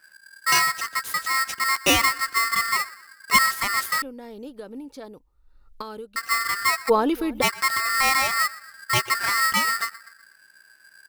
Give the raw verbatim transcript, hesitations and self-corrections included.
ఉన్నాయని గమనించాను. ఆరోగ్య క్వాలిఫైడ్